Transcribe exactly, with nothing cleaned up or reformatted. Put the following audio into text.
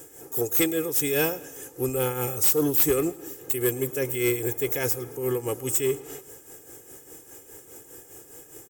con generosidad una solución que permita que en este caso el pueblo mapuche